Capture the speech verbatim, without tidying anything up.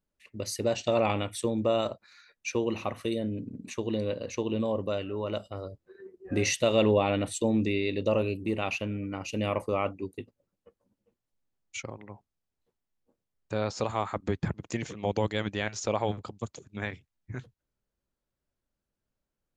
بس بقى اشتغل على نفسهم بقى، شغل حرفيا، شغل شغل نار بقى، اللي هو لا، بيشتغلوا على نفسهم ب- لدرجة كبيرة عشان عشان يعرفوا يعدوا كده. ما شاء الله. ده الصراحة حبيت حببتني في الموضوع جامد يعني الصراحة، وكبرت في دماغي.